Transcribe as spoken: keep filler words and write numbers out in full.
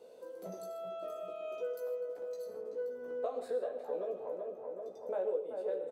当时在城门旁，麦落地签的。